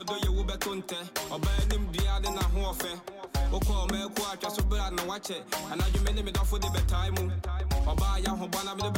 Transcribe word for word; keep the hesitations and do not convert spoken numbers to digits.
Do you will bet on te, or by him dear than a warfare. O call me quite just so bad and watch it, and now you made me off for the bedtime. Or buy your home,